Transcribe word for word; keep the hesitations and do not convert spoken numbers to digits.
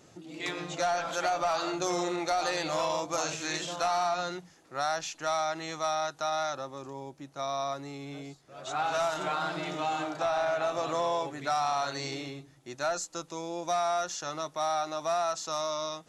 Kim Chatra Bandhun Galino Vasishtan Rashtrani Vataravarupitani Rashtrani Vataravarupitani Itastato Vashanapana Vasa